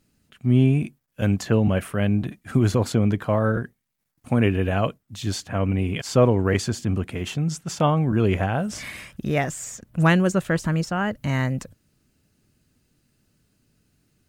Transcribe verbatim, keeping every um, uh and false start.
me until my friend, who was also in the car, pointed it out, just how many subtle racist implications the song really has. Yes. When was the first time you saw it? And